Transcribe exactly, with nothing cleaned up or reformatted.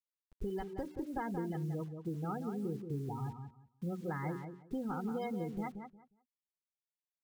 thì lập tức chúng ta bị làm nhục vì nói những điều kỳ lạ. Ngược lại, khi họ nghe người khác